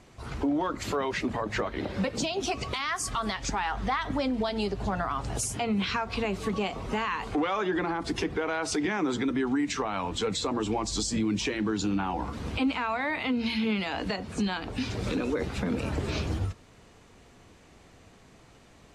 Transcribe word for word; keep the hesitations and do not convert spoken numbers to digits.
who worked for Ocean Park Trucking. But Jane kicked ass on that trial. That win won you the corner office. And how could I forget that? Well, you're going to have to kick that ass again. There's going to be a retrial. Judge Summers wants to see you in chambers in an hour. An hour? And no, no, that's not going to work for me.